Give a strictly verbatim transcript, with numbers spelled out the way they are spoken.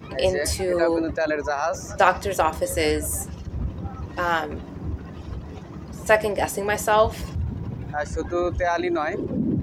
into doctors' offices, um, second guessing myself.